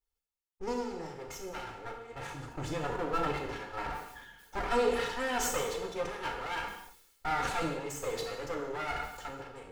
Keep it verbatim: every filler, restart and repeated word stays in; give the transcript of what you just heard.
นี่ไงเป็นที่มาของวันนี้นะที่เราพูดว่ามันคือทางลัดเพราะไอ้ห้าสเตจเมื่อกี้ถ้าหากว่าใครอยู่ในสเตจไหนก็จะรู้ว่าทำแบบนี้